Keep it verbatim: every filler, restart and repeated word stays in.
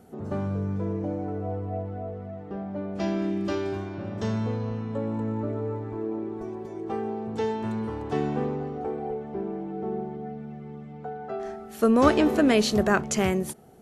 For more information about TENS,